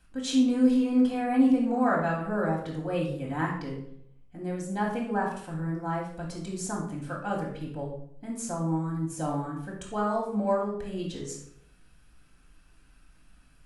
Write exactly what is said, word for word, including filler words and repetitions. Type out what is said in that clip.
But she knew he didn't care anything more about her after the way he had acted, and there was nothing left for her in life but to do something for other people, and so on and so on for twelve mortal pages.